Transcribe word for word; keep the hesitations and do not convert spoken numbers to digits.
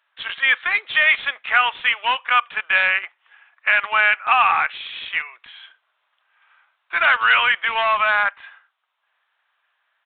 So do you think Jason Kelce woke up today and went, ah, shoot, did I really do all that?